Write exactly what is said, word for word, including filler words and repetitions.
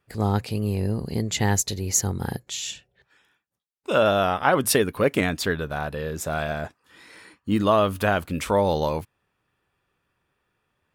locking you in chastity so much? Uh, I would say the quick answer to that is uh, you love to have control over.